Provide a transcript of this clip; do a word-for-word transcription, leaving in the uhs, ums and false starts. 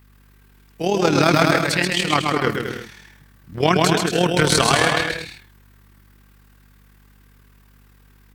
All the love and attention I could have wanted or desired,